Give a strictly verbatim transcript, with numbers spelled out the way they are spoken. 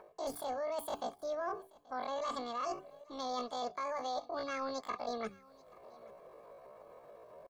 El seguro es efectivo, por regla general, mediante el pago de una única prima.